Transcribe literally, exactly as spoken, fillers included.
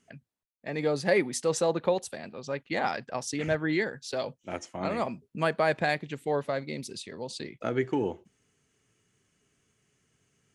And he goes, hey, we still sell to Colts fans. I was like, yeah, I'll see him every year. So that's fine. I don't know. Might buy a package of four or five games this year. We'll see. That'd be cool.